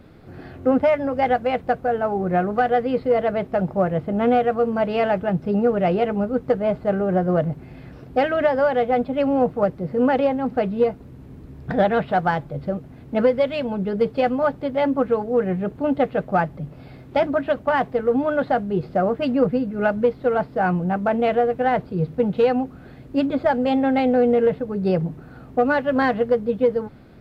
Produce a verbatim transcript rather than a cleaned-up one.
L'inferno che era aperto a quell'ora, lo paradiso era aperto ancora, se non era per Mariella Gran Signora, eravamo tutte peste all'oratore. E all'oratore ci anceremo forte, se Maria non faceva la nostra parte, se ne vedremo un giudizio a morte, tempo c'è pure, c'è punto e c'è quattro. Tempo c'è quattro, lo mondo si abbissa, o figlio figlio, l'abbisso lasciamo, una bandiera di grazia, spingiamo, il disambendo e noi ne le seguiamo. O madre madre che dice